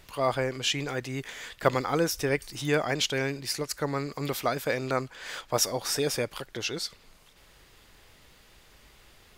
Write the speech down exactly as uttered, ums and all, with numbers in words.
Sprache, Machine I D, kann man alles direkt hier einstellen. Die Slots kann man on the fly verändern, was auch sehr, sehr praktisch ist.